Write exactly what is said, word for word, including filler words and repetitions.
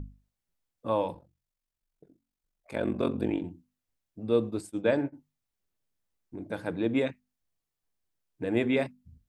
اه. كان ضد مين؟ ضد السودان، منتخب ليبيا، ناميبيا،